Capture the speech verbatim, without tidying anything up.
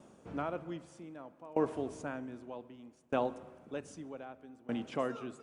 Now that we've seen how powerful Sam is while being stealth, let's see what happens when he charges